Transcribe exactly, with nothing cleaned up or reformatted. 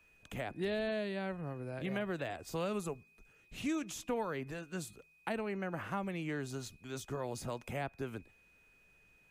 captain. Yeah, yeah, I remember that. You yeah. remember that? So it was a huge story. This I don't even remember how many years this this girl was held captive, and